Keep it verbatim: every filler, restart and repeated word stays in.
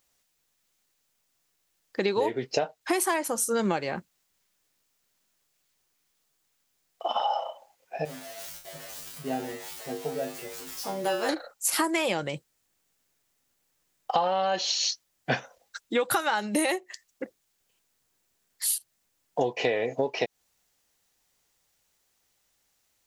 그리고 네 글자? 회사에서 쓰는 말이야. 아, 회... 미안해. 그냥 포기할게. 정답은 사내 연애. 아씨. 욕하면 안 돼? 오케이, 오케이.